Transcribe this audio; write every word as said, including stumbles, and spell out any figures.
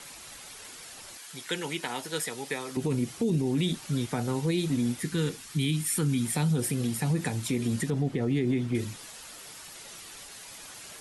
你更容易达到这个小目标。如果你不努力，你反而会离这个你生理上和心理上会感觉离这个目标越来越远。